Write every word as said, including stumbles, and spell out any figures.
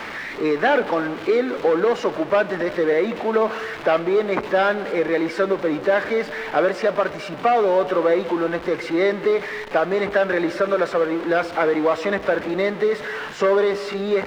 eh, dar con él o los ocupantes de este vehículo. También están eh, realizando peritajes a ver si ha participado otro vehículo en este accidente. También están realizando las, averiguaciones pertinentes sobre si